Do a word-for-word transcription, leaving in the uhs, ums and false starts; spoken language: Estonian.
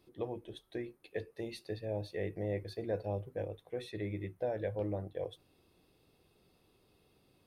Lohutust tõik, et teiste seas jäid meiega selja taha tugevad krossiriigid Itaalia, Holland ja Austria.